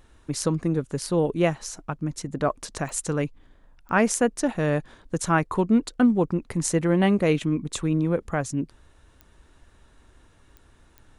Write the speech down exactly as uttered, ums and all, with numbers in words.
Something of the sort, yes, admitted the doctor testily. I said to her that I couldn't and wouldn't consider an engagement between you at present.